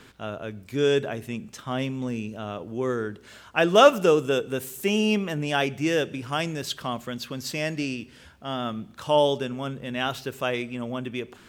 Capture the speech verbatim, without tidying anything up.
uh, a good, I think, timely uh, word. I love, though, the, the theme and the idea behind this conference. When Sandy um, called and, one, and asked if I you know, wanted to be a